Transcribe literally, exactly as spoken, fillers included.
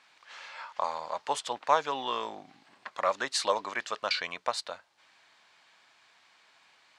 А апостол Павел, правда, эти слова говорит в отношении поста.